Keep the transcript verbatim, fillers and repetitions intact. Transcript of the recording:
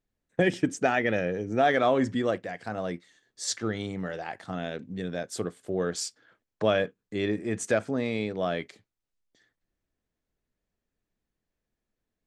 Like it's not gonna it's not gonna always be like that kind of like scream or that kind of, you know, that sort of force. But it it's definitely like